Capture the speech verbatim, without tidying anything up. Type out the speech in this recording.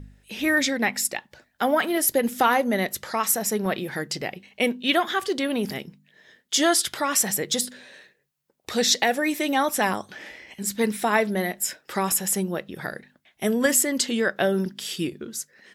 Here's your next step. I want you to spend five minutes processing what you heard today. And you don't have to do anything. Just process it. Just push everything else out and spend five minutes processing what you heard. And listen to your own cues.